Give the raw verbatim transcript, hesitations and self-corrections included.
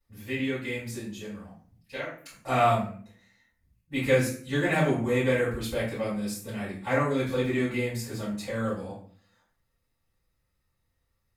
video games in general. Okay. Um, because you're going to have a way better perspective on this than I do. I don't really play video games because I'm terrible.